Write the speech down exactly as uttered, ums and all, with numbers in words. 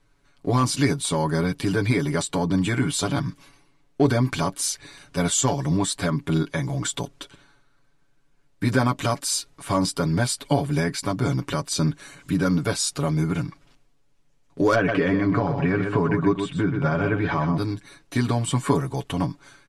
och hans ledsagare till den heliga staden Jerusalem och den plats där Salomos tempel en gång stått. Vid denna plats fanns den mest avlägsna böneplatsen vid den västra muren. Och ärkeängeln Gabriel förde Guds budbärare vid handen till dem som föregått honom,